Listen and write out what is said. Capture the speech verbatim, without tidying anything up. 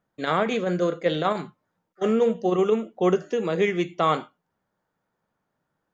நாடி வந்தோர்க்கெல்லாம் பொன்னும் பொருளும் கொடுத்து மகிழ்வித்தான்.